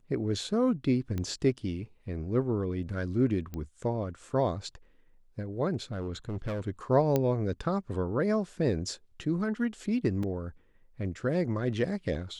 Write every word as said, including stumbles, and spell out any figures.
It was so deep and sticky and liberally diluted with thawed frost that once I was compelled to crawl along the top of a rail fence two hundred feet and more and drag my jackass.